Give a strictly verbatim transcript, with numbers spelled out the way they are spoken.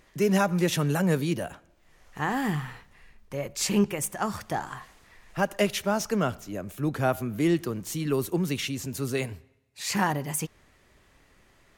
Den haben wir schon lange wieder. Ah, der Chink ist auch da. Hat echt Spaß gemacht, Sie am Flughafen wild und ziellos um sich schießen zu sehen. Schade, dass Sie...